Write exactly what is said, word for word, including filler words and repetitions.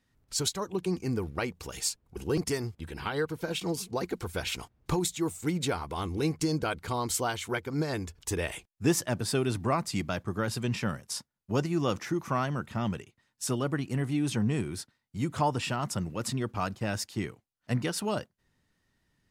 So start looking in the right place. With LinkedIn, you can hire professionals like a professional. Post your free job on linkedin dot com slash recommend today. This episode is brought to you by Progressive Insurance. Whether you love true crime or comedy, celebrity interviews or news, you call the shots on what's in your podcast queue. And guess what?